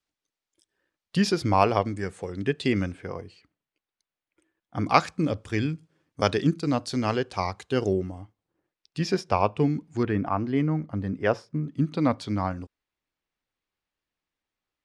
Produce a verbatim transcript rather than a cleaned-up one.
Dieses Mal haben wir folgende Themen für euch. Am achten April war der Internationale Tag der Roma. Dieses Datum wurde in Anlehnung an den ersten internationalen